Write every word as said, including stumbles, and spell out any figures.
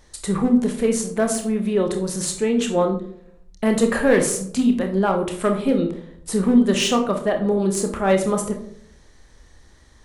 to whom the face thus revealed was a strange one, and a curse, deep and loud, from him to whom the shock of that moment's surprise must have